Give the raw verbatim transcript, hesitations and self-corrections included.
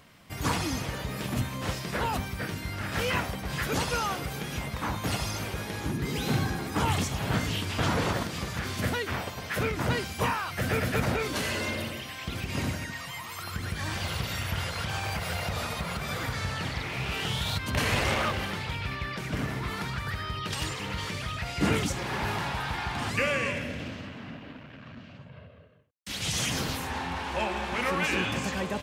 戦いだ